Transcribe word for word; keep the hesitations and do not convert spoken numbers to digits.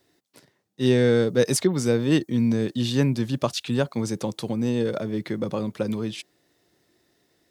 Et heu, bah, est-ce que vous avez une, heu, hygiène de vie particulière quand vous êtes en tournée, heu, avec, heu, bah, par exemple la nourritu